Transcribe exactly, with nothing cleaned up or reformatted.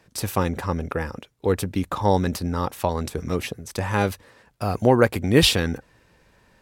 to find common ground, or to be calm and to not fall into emotions, to have uh, more recognition.